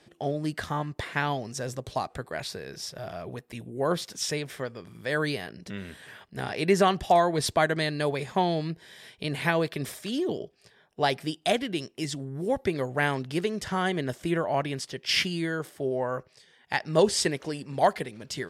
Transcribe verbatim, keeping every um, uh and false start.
only compounds as the plot progresses, uh, with the worst saved for the very end. Mm. Uh, it is on par with Spider-Man No Way Home in how it can feel like the editing is warping around, giving time in the theater audience to cheer for, at most cynically, marketing material.